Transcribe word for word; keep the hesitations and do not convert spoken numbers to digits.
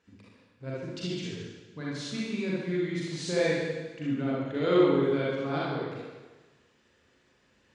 that the teacher, when speaking of you, used to say, "Do not go with that flower."